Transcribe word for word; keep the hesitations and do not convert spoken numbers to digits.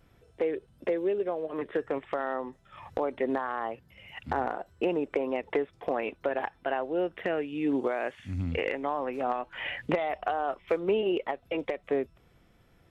they they really don't want me to confirm or deny uh, anything at this point. But I, but I will tell you, Russ, mm-hmm. and all of y'all, that uh, for me, I think that the